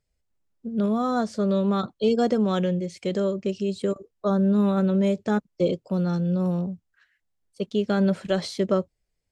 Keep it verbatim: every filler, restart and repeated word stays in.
のは、その、まあ、映画でもあるんですけど、劇場版のあの名探偵コナンの赤眼のフラッシュバック